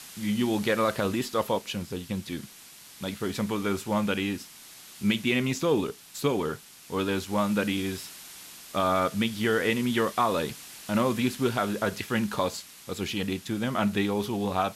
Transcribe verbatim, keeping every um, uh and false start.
you will get like a list of options that you can do. Like for example, there's one that is make the enemy slower, slower, or there's one that is uh, make your enemy your ally. And all these will have a different cost associated to them, and they also will have